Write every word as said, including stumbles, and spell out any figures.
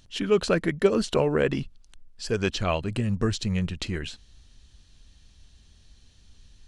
She looks like a ghost already," said the child, again bursting into tears.